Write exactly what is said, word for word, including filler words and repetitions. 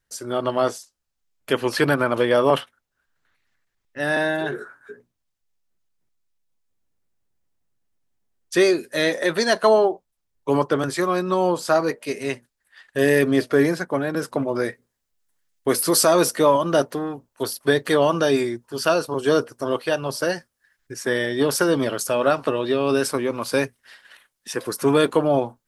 sino nomás que funcione en el navegador. Eh, sí, eh, en fin y al cabo, como te menciono, él no sabe que eh, eh, mi experiencia con él es como de, pues tú sabes qué onda, tú pues ve qué onda y tú sabes, pues yo de tecnología no sé. Dice, yo sé de mi restaurante, pero yo de eso yo no sé. Dice, pues tú ve cómo